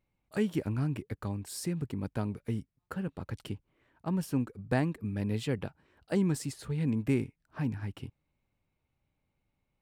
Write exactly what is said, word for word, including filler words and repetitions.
ꯑꯩꯒꯤ ꯑꯉꯥꯡꯒꯤ ꯑꯦꯀꯥꯎꯟꯠ ꯁꯦꯝꯕꯒꯤ ꯃꯇꯥꯡꯗ ꯑꯩ ꯈꯔ ꯄꯥꯈꯠꯈꯤ ꯑꯃꯁꯨꯡ ꯕꯦꯡꯛ ꯃꯦꯅꯦꯖꯔꯗ ꯑꯩ ꯃꯁꯤ ꯁꯣꯏꯍꯟꯅꯤꯡꯗꯦ ꯍꯥꯏꯅ ꯍꯥꯏꯈꯤ꯫